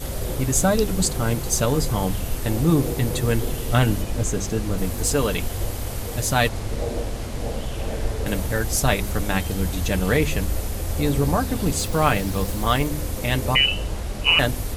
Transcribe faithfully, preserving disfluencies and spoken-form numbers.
He decided it was time to sell his home and move into an unassisted living facility. Aside from an impaired sight from macular degeneration, he is remarkably spry in both mind and body, and